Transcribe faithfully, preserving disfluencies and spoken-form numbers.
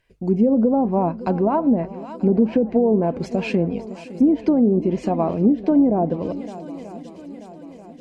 Гудела голова, а главное, на душе полное опустошение. Ничто не интересовало, ничто не радовало.